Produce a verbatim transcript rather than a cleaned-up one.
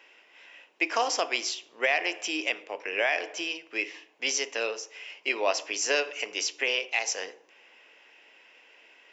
Because of its rarity and popularity with visitors, it was preserved and displayed as a